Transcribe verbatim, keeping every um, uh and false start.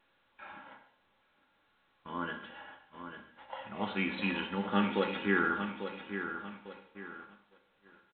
on it, on it. And also you see there's no conflict here, conflict here, conflict here.